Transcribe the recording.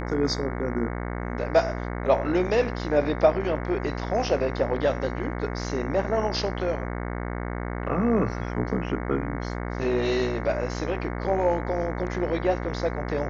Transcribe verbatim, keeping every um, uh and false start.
intéressant à faire de... Bah, alors, le même qui m'avait paru un peu étrange avec un regard d'adulte, c'est Merlin l'Enchanteur. Ah, ça fait longtemps que je l'ai pas vu. C'est bah, c'est vrai que quand, quand, quand tu le regardes comme ça, quand t'es en